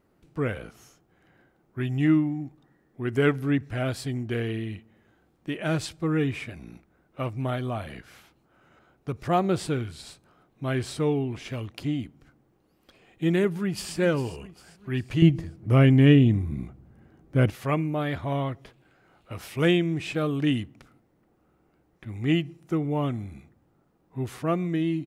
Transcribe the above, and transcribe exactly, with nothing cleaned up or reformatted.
breath. Renew with every passing day the aspiration of my life, the promises my soul shall keep. In every cell repeat thy name, that from my heart a flame shall leap to meet the one who from me